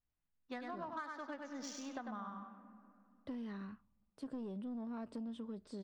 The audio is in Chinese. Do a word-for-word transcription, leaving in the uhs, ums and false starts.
严重的话是会窒息的吗？对呀、啊，这个严重的话真的是会窒